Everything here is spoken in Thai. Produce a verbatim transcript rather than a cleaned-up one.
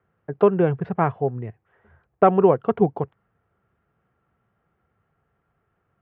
ต้นเดือนพฤษภาคมเนี่ยตำรวจก็ถูกกด